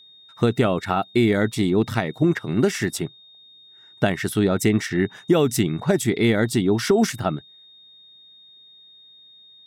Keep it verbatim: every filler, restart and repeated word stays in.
和调查 A R 借由太空城的事情。但是苏瑶坚持要尽快去 A R 借由收拾他们。